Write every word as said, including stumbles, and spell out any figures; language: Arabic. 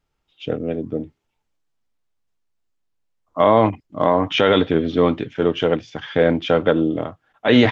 شغل الدنيا. اه اه، تشغل التلفزيون، تقفله، تشغل السخان، تشغل اي